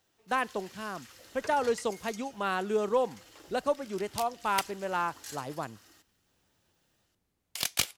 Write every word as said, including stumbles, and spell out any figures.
ด้านตรงข้ามพระเจ้าเลยส่งพายุมาเรือร่มแล้วเขาไปอยู่ในท้องปลาเป็นเวลาหลายวัน